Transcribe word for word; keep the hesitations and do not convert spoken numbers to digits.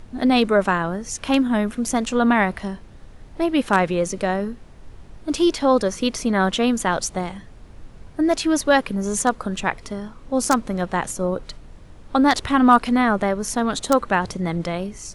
a neighbour of ours, came home from Central America, maybe five years ago, and he told us he'd seen our James out there, and that he was working as a subcontractor, or something of that sort, on that Panama Canal there was so much talk about in them days.